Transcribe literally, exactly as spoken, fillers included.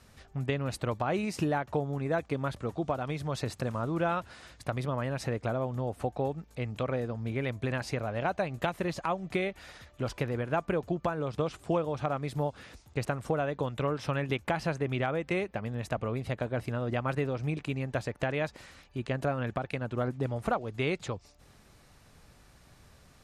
de nuestro país. La comunidad que más preocupa ahora mismo es Extremadura. Esta misma mañana se declaraba un nuevo foco en Torre de Don Miguel, en plena Sierra de Gata, en Cáceres, aunque los que de verdad preocupan, los dos fuegos ahora mismo que están fuera de control, son el de Casas de Mirabete, también en esta provincia, que ha calcinado ya más de dos mil quinientas hectáreas y que ha entrado en el Parque Natural de Monfragüe. De hecho,